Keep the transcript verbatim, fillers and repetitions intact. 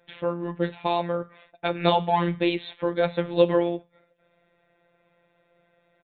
for Rupert Palmer, a Melbourne-based progressive Liberal.